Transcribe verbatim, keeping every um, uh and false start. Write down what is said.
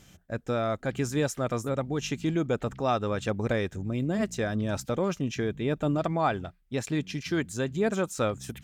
Это, как известно, разработчики любят откладывать апгрейд в мейннете, они осторожничают, и это нормально. Если чуть-чуть задержится, все-таки